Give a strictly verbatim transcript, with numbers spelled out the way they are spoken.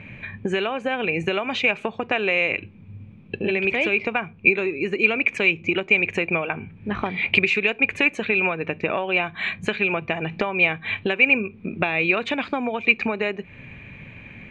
זה לא עוזר לי, זה לא מה שיהפוך אותה ל... למקצועית טובה. היא לא, היא לא מקצועית, היא לא תהיה מקצועית מעולם. נכון. כי בשביל להיות מקצועית צריך ללמוד את התיאוריה, צריך ללמוד את האנטומיה, להבין עם בעיות שאנחנו אמורות להתמודד,